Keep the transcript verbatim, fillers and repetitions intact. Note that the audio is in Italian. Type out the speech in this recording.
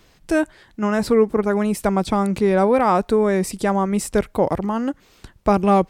non è solo protagonista ma ci ha anche lavorato e si chiama mister Corman. Parla